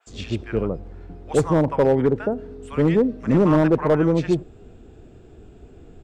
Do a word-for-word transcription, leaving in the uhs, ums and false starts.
шешіп бере алады. Осыны анықтап алу керек та. Содан кейін міне мынандай проблема